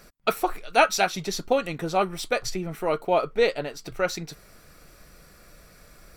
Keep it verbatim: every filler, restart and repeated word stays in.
I fuck. That's actually disappointing because I respect Stephen Fry quite a bit, and it's depressing to